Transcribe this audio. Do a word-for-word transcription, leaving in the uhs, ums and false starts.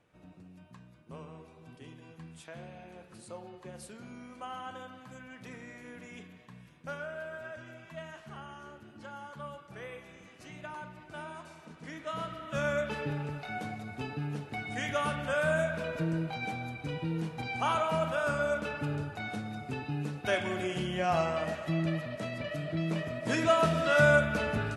넘기는 책 속에 수많은 글들이 A의 한 자도 베이질 않나. 그건 늘 그건 늘 바로 늘 때문이야. 그건 늘